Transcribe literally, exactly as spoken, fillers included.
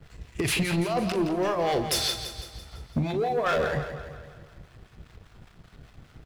If you love the world more